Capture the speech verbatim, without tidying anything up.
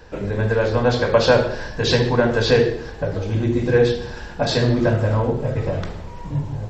L'increment de les dones que passa de cent quaranta-set el dos mil vint-i-tres a cent vuitanta-nou aquest any.